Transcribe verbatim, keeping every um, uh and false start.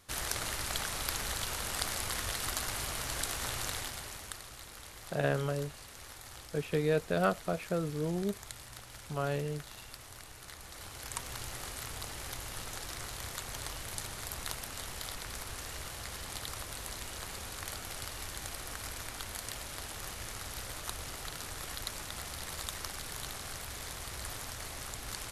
É, mas eu cheguei até a faixa azul, mas